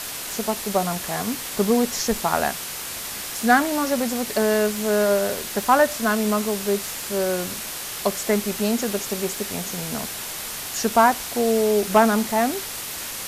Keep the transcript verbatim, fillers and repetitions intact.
W przypadku Bannam-Kem to były trzy fale. Tsunami może być, w, w, te fale tsunami mogą być w odstępie pięć do czterdziestu pięciu minut. W przypadku Bannam-Kem